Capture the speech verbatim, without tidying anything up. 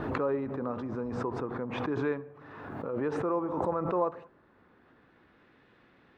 týkají. Ty nařízení jsou celkem čtyři. Věc, kterou bych okomentovat